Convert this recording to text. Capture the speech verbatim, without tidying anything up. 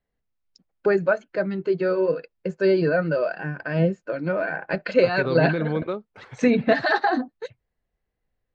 Pues básicamente yo estoy ayudando a, a esto, ¿no? A, a ¿A que domine crearla. el mundo? Sí.